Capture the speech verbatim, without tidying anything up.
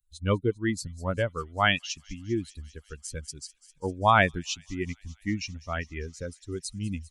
There's no good reason whatever why it should be used in different senses, or why there should be any confusion of ideas as to its meaning.